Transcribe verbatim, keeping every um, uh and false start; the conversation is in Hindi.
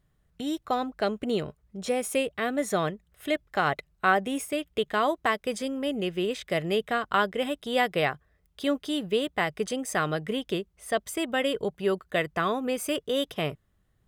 ई कॉम कंपनियों, जैसे अमेज़ॅन, फ़्लिपकार्ट आदि से टिकाऊ पैकेजिंग में निवेश करने का आग्रह किया गया, क्योंकि वे पैकेजिंग सामग्री के सबसे बड़े उपयोगकर्ताओं में से एक हैं।